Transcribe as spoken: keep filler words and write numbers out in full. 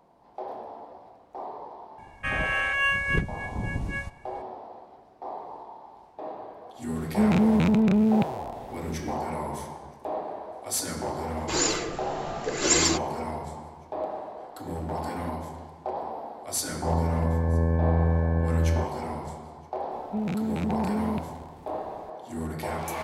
You're the captain. Why don't you walk it off? I said walk it off. Why don't you walk it off? Come on, walk it off. I said walk it off. Why don't you walk it off? Come on, walk it off. You're the captain.